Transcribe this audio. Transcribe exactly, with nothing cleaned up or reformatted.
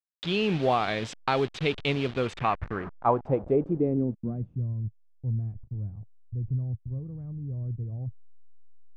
scheme-wise, I would take any of those top three. I would take J T Daniels, Bryce Young, or Matt Corral. They can all throw it around the yard. They all